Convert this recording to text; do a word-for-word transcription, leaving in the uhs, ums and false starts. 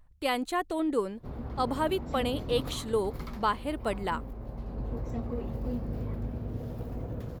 त्यांच्या तोंडून अभावितपणे एक श्लोक बाहेर पडला.